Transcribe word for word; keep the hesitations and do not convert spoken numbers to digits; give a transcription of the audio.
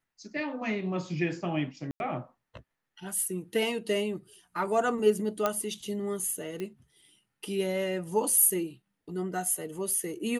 Você tem alguma uma sugestão aí para você me dar? Ah, sim, tenho, tenho. Agora mesmo eu estou assistindo uma série que é Você, o nome da série, Você. E